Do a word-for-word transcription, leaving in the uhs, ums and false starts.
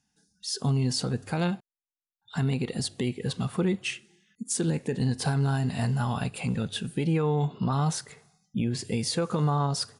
It's only a solid color. I make it as big as my footage. It's selected in the timeline, and now I can go to video, mask, use a circle mask,